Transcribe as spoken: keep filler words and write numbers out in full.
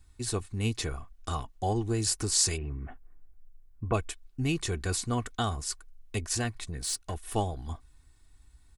laws of nature are always the same. But nature does not ask exactness of form.